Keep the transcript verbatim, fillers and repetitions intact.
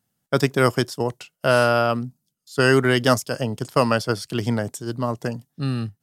Jag tyckte det var skitsvårt. Uh, så jag gjorde det ganska enkelt för mig så jag skulle hinna i tid med allting. Mm.